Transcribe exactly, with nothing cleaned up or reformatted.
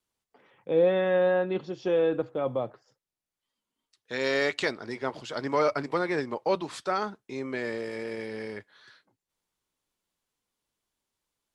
אני חושב שדווקא הבאקס. כן, אני גם חושב, אני בוא נגיד, אני מאוד הופתע עם...